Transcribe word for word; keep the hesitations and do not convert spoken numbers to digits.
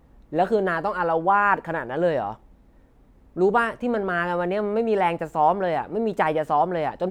แล้วคือนาต้องอาละวาดขนาดนั้นเลยเหรอรู้ป่ะที่มันมากันวันนี้มันไม่มีแรงจะซ้อมเลยอ่ะไม่มีใจจะซ้อมเลยอ่ะจน